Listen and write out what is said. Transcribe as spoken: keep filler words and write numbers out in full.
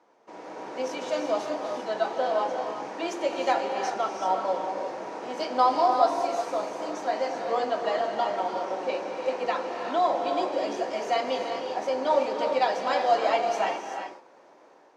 Decision was to the doctor was, please take it out if it's not normal. Is it normal for cysts or things like that to grow in the bladder? Not normal. Okay, take it out. No, we need to ex examine. I said, no, you take it out. It's my body. I decide.